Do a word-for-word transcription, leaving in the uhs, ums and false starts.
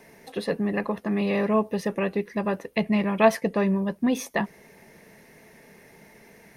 mille kohta meie Euroopa sõbrad ütlevad, et neil on raske toimuvat mõista.